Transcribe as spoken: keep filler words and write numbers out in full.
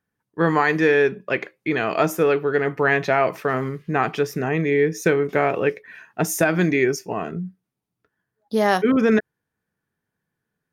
reminded like, you know, us that like we're going to branch out from not just nineties. So we've got like a seventies one. Yeah. Ooh, the